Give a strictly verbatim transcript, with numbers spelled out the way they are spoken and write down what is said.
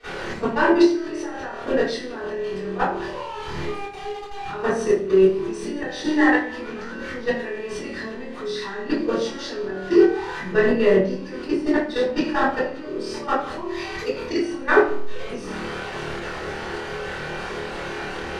भगवान विष्णु के साथ आपको लक्ष्मी माता की कृपा अवश्य मिलेगी। इससे लक्ष्मी नारायण की विधिवत पूजा करने से घर में खुशहाली और सुख समृद्धि बनी रहती, क्योंकि सिर्फ जब भी काम करेंगे उसको आपको इकतीस गुना